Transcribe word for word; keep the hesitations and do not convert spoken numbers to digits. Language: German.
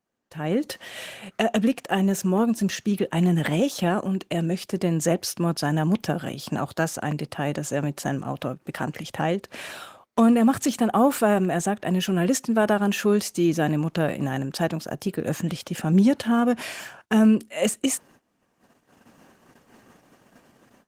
teilt. Er erblickt eines Morgens im Spiegel einen Rächer und er möchte den Selbstmord seiner Mutter rächen. Auch das ein Detail, das er mit seinem Autor bekanntlich teilt. Und er macht sich dann auf, ähm, er sagt, eine Journalistin war daran schuld, die seine Mutter in einem Zeitungsartikel öffentlich diffamiert habe. Ähm, es ist